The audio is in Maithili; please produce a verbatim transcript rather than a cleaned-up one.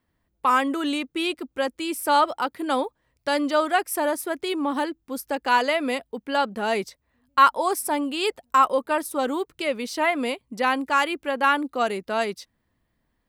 पाण्डुलिपिक प्रतिसभ एखनहु तन्जौरक सरस्वती महल पुस्तकालयमे उपलब्ध अछि आ ओ सङ्गीत आ ओकर स्वरूप के विषयमे जानकारी प्रदान करैत अछि।